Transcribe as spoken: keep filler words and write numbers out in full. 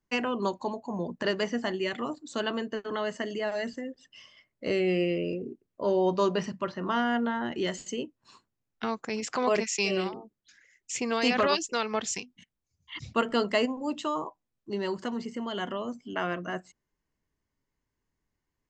pero no como como tres veces al día arroz, solamente una vez al día a veces, eh, o dos veces por semana y así, Ok, es como que si porque no, si no hay sí, porque, arroz, no almorcé. porque aunque hay mucho y me gusta muchísimo el arroz, la verdad